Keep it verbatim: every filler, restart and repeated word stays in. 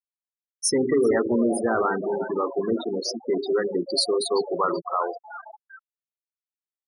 Ssentebe yagumizza abantu nti bakume kino si kye ekibadde ekisoose okubalukawo.